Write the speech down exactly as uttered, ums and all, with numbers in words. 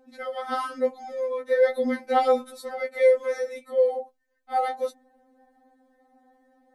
trabajando como te había comentado, tú sabes que me dedico a la cocina.